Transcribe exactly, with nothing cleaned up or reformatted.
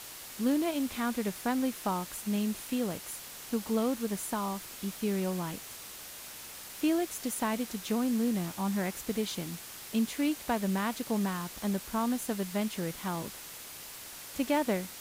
Luna encountered a friendly fox named Felix, who glowed with a soft, ethereal light. Felix decided to join Luna on her expedition, intrigued by the magical map and the promise of adventure it held. Together,